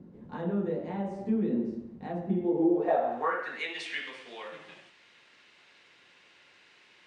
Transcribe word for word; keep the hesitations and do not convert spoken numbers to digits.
I know that as students, as people who have worked in industry before,